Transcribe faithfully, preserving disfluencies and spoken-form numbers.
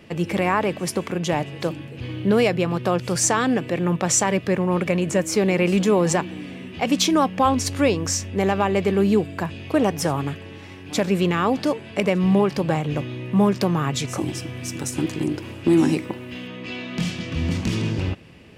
di creare questo progetto. Noi abbiamo tolto Sun per non passare per un'organizzazione religiosa. È vicino a Palm Springs, nella valle dello Yucca, quella zona. Ci arrivi in auto ed è molto bello, molto magico. Sì, sì, è abbastanza lindo, muy mágico.